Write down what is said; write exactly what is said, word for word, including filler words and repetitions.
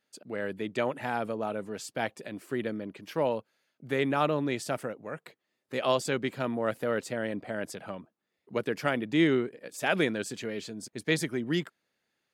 where they don't have a lot of respect and freedom and control, they not only suffer at work, they also become more authoritarian parents at home. What they're trying to do, sadly in those situations, is basically re-